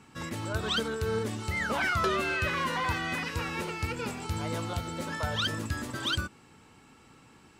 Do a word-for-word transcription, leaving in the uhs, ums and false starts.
Ayam lagi ke depan.